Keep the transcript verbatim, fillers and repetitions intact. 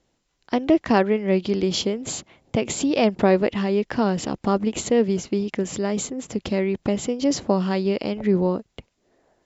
Under current regulations taxi and private hire cars are Public Service vehicles licensed to carry passengers for hire and reward